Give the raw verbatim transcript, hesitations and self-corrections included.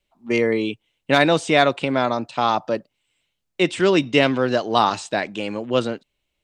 very, you know, I know Seattle came out on top, but it's really Denver that lost that game. It wasn't